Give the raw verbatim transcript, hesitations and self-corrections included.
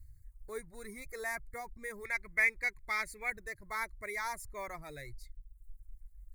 ओहि बूढ़ीक लैपटॉपमे हुनक बैंकक पासवर्ड देखबाक प्रयास कऽ रहल अछि।